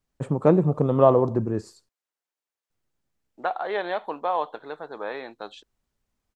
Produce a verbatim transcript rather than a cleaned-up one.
مش مكلف، ممكن نعمله على وورد بريس. لا ايا يكن بقى، والتكلفه تبقى ايه؟ انت